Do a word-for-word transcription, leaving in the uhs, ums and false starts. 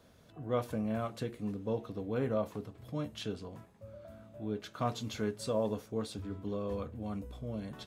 roughing out, taking the bulk of the weight off with a point chisel, which concentrates all the force of your blow at one point